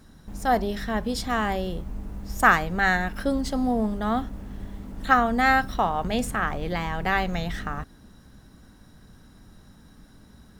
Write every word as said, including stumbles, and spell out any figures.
สวัสดีค่ะพี่ชัยสายมาครึ่งชั่วโมงเนาะคราวหน้าขอไม่สายแล้วได้ไหมคะ